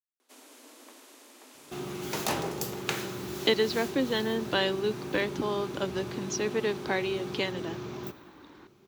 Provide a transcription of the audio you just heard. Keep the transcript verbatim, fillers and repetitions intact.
It is represented by Luc Berthold of the Conservative Party of Canada.